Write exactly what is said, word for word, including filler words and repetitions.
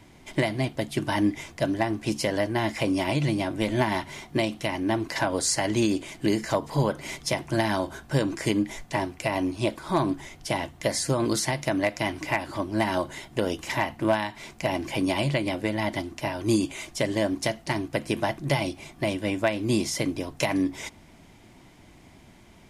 และในปัจจุบันกำลังพิจารณาขยายระยะเวลาในการนำข้าวสาลีหรือข้าวโพดจากลาวเพิ่มขึ้นตามการเรียกร้องจากกระทรวงอุตสาหกรรมและการค้าของลาวโดยคาดว่าการขยายระยะเวลาดังกล่าวนี้จะเริ่มจัดตั้งปฏิบัติได้ในไวๆนี้เช่นเดียวกัน